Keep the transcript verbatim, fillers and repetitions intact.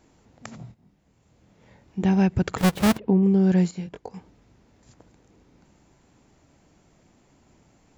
давай подключать умную розетку